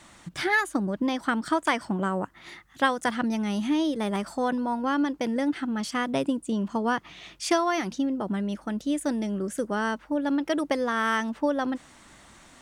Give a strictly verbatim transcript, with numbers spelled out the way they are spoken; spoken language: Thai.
ถ้าสมมุติในความเข้าใจของเราอะเราจะทำยังไงให้หลายๆคนมองว่ามันเป็นเรื่องธรรมชาติได้จริงๆเพราะว่าเชื่อว่าอย่างที่มินบอกมันมีคนที่ส่วนหนึ่งรู้สึกว่าพูดแล้วมันก็ดูเป็นลางพูดแล้วมัน